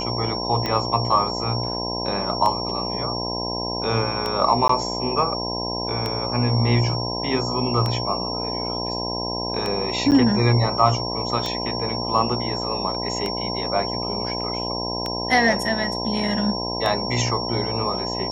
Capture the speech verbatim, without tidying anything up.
çok böyle kod yazma tarzı e, algılanıyor. E, ama aslında e, hani mevcut bir yazılım danışmanlığı veriyoruz biz. E, şirketlerin, yani daha çok kurumsal şirketlerin kullandığı bir yazılım var, S A P diye, belki duymuştursun. Evet, evet biliyorum. Yani birçok da ürünü var S A P.